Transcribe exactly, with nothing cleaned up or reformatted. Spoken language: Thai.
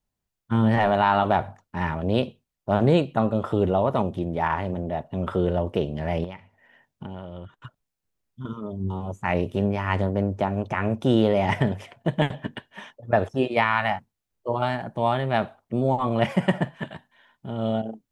เออใช่เวลาเราแบบอ่าวันนี้ตอนนี้ตอนกลางคืนเราก็ต้องกินยาให้มันแบบกลางคืนเราเก่งอะไรเงี้ยเออเออใส่กินยาจนเป็นจังจังกีเลยอะแบบขี้ยาเนี่ยตัวตัวนี่แบบม่วงเลยเออ